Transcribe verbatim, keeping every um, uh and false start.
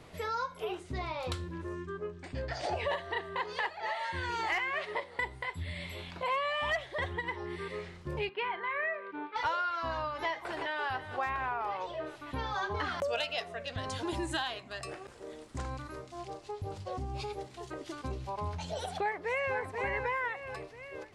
Philippines. You getting her? Oh, that's enough. Wow. That's what I get for giving it to him inside, but. Squirt Boo, squirt her back.